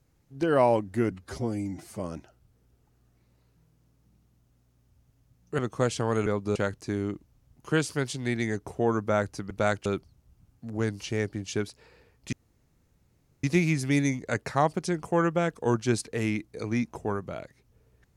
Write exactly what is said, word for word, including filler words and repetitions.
They're all good, clean fun. I have a question I wanted to be able to track to. Chris mentioned needing a quarterback to back to win championships. Do you think he's meaning a competent quarterback or just a elite quarterback?